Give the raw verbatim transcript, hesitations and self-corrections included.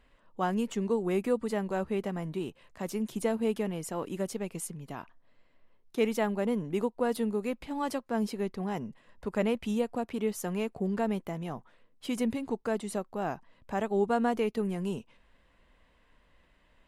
왕이 중국 외교부장과 회담한 뒤 가진 기자회견에서 이같이 밝혔습니다. 계리 장관은 미국과 중국이 평화적 방식을 통한 북한의 비핵화 필요성에 공감했다며 시진핑 국가주석과 바락 오바마 대통령이